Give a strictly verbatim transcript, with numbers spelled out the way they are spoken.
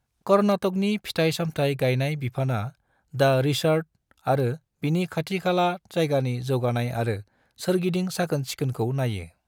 कर्नाटकनि फिथाइ-सामथाइ गायनाय बिफानआ दा रिसॉर्ट आरो बिनि खाथि-खाला जायगानि जौगानाय आरो सोरगिदिं साखोन-सिखोनखौ नायो।